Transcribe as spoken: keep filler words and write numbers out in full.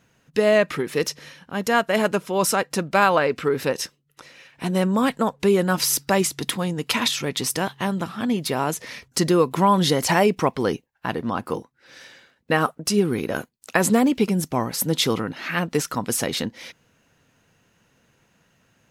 bear-proof it, I doubt they had the foresight to ballet-proof it. And there might not be enough space between the cash register and the honey jars to do a grand jeté properly, added Michael. Now, dear reader, as Nanny Piggins, Boris and the children had this conversation,